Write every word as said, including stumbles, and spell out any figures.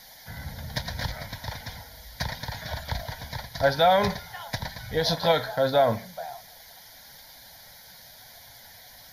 Hij is down. Eerste truck, hij is down.